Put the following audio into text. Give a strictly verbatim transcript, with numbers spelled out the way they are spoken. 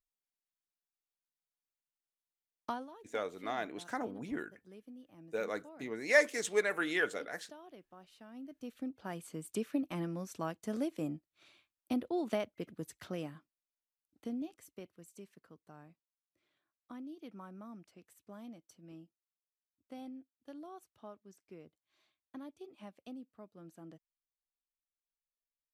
I like two that thousand film nine. It was about kinda animals weird that live in the that, Amazon like, people the forest. Yankees win every year. It's like, It actually started by showing the different places different animals like to live in, and all that bit was clear. The next bit was difficult, though. I needed my mum to explain it to me. Then the last part was good, and I didn't have any problems under